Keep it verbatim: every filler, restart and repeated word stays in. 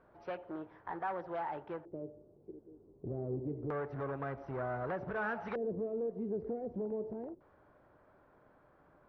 checked me, and that was where I gave birth. Well, we give glory to God Almighty. Uh, let's put our hands together for our Lord Jesus Christ one more time.